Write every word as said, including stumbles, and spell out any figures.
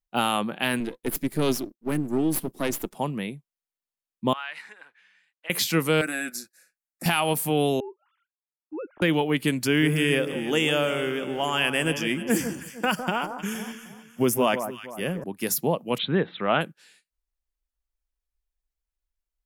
Um, and it's because when rules were placed upon me, my extroverted, powerful, let's see what we can do here, Leo lion energy was like, yeah, well, guess what? Watch this, right?